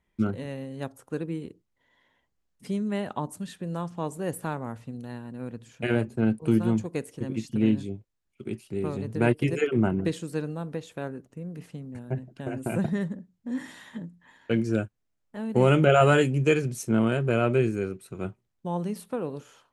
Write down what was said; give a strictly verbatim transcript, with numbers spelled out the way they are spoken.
Evet. e, yaptıkları bir film ve altmış binden fazla eser var filmde, yani öyle düşün. Evet, evet, O yüzden duydum. çok Çok etkilemişti beni. etkileyici. Çok etkileyici. Böyle direkt Belki gidip izlerim ben de. beş üzerinden beş verdiğim bir film yani kendisi. Çok güzel. Öyle. Umarım beraber gideriz bir sinemaya. Beraber izleriz bu sefer. Vallahi süper olur.